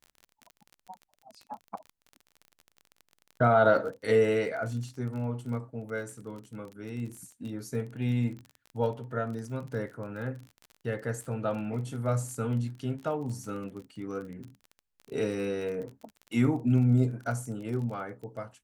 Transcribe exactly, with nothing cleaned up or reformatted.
Cara, é, a gente teve uma última conversa da última vez e eu sempre volto para a mesma tecla, né? Que é a questão da motivação de quem tá usando aquilo ali. É, eu, no, mi- assim, eu, Michael,